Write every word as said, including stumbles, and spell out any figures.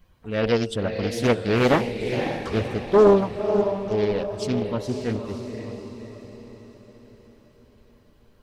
le habría dicho a la policía que era este, todo eh, así inconsistente.